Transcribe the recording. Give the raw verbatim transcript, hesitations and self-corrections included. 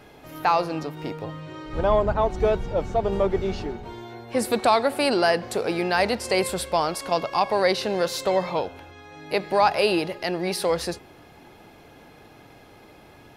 thousands of people. We're now on the outskirts of southern Mogadishu. His photography led to a United States response called Operation Restore Hope. It brought aid and resources